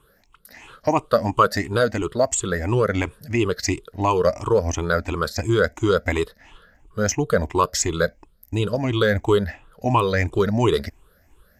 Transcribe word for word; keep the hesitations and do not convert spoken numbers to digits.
Hovatta on paitsi näytellyt lapsille ja nuorille, viimeksi Laura Ruohosen näytelmässä Yökyöpelit, myös lukenut lapsille niin omilleen kuin omalleen kuin muidenkin.